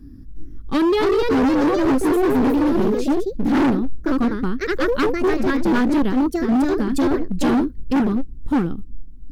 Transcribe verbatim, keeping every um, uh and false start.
ଅନ୍ୟାନ୍ୟ ଧାନର ଫସଲ ଗୁଡ଼ିକ ହେଉଛି ଧାନ, କପା, ଆଖୁ, ବାଜରା, ମକା, ଜବ ଏବଂ ଫଳ।